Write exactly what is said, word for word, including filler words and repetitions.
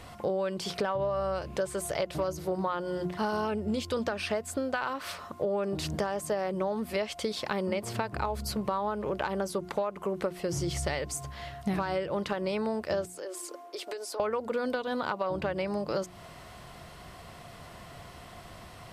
Und ich glaube, das ist etwas, wo man äh, nicht unterschätzen darf. Und da ist es enorm wichtig, ein Netzwerk aufzubauen und eine Supportgruppe für sich selbst. Ja. Weil Unternehmung ist, ist, ich bin Solo-Gründerin, aber Unternehmung ist